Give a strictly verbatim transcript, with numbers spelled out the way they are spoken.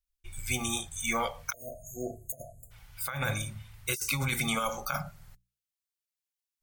vini yon avocat. Finally, est-ce que vous voulez venir avocat?